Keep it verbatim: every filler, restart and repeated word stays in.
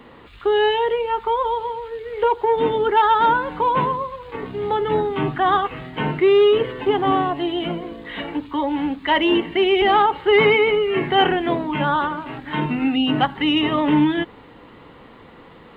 Quería con locura, como nunca quise a nadie, con caricias y ternura, mi pasión